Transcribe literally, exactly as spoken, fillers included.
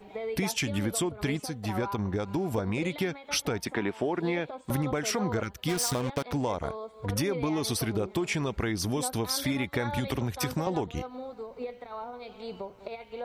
В тысяча девятьсот тридцать девятом году в Америке, штате Калифорния, в небольшом городке Санта-Клара, где было сосредоточено производство в сфере компьютерных технологий.